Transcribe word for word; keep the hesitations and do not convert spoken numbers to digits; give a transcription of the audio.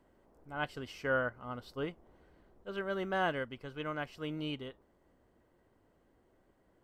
Not actually sure, honestly. Doesn't really matter because we don't actually need it.